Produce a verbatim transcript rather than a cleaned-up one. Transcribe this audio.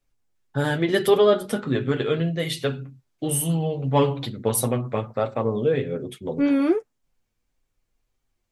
Ha, millet oralarda takılıyor. Böyle önünde işte uzun bank gibi basamak banklar falan oluyor ya öyle oturmalık. Hı.